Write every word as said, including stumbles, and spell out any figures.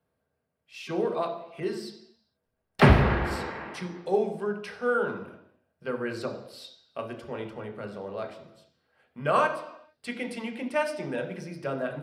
shore up his efforts to overturn the results of the twenty twenty presidential elections. Not to continue contesting them, because he's done that in